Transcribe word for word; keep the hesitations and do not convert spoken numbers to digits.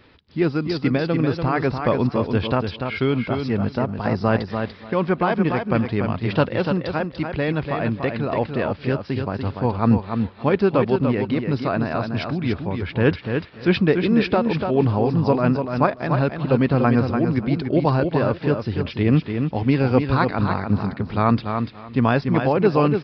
Hier sind Hier die Meldungen des Tages bei uns aus der Stadt. Schön, dass ihr mit dabei seid. Ja, und wir bleiben direkt beim Thema. Die Stadt Essen treibt die Pläne für einen Deckel auf der A vierzig weiter voran. Heute, da wurden die Ergebnisse einer ersten Studie vorgestellt. Zwischen der Innenstadt und Frohnhausen soll ein zweieinhalb Kilometer langes Wohngebiet oberhalb der A vierzig entstehen. Auch mehrere Parkanlagen sind geplant. Die meisten Gebäude sollen